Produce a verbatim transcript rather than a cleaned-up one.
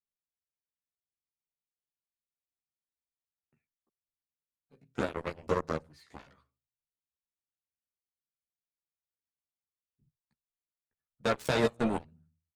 Claro, grandota, pues claro. Dark Side of the Moon.